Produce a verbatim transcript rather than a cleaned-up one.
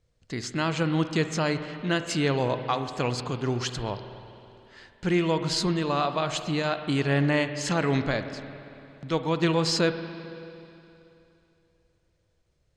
te snažan utjecaj na cijelo australsko društvo. Prilog Sunila Avaštija i Rene Sarumpet. Dogodilo se